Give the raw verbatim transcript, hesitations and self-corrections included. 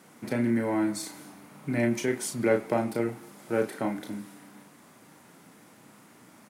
Enemy lines: Name checks, Black Panther, Red Hampton.